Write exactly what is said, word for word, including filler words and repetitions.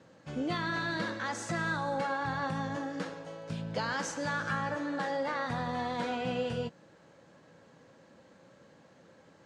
nga asawa kasla armalay